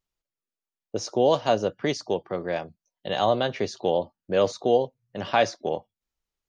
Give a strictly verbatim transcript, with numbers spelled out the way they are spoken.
The school has a preschool program, an elementary school, middle school, and high school.